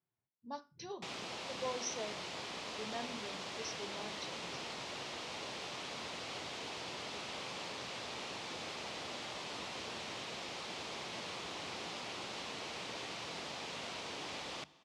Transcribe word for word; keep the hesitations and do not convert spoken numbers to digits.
"Mach two," the boy said, remembering Crystal Merchant.